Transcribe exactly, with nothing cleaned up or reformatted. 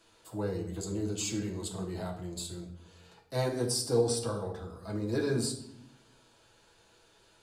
way because I knew that shooting was going to be happening soon. And it still startled her. I mean, it is,